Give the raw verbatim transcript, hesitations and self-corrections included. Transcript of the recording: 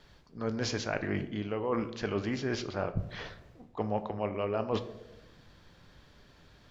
no es necesario. Y, y luego se los dices, o sea, como, como lo hablamos,